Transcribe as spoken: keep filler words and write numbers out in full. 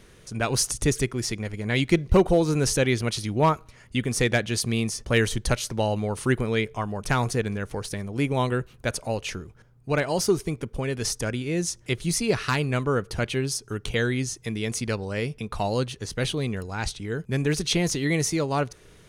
And that was statistically significant. Now, you could poke holes in the study as much as you want. You can say that just means players who touch the ball more frequently are more talented and therefore stay in the league longer. That's all true. What I also think the point of the study is, if you see a high number of touches or carries in the N C double A in college, especially in your last year, then there's a chance that you're going to see a lot of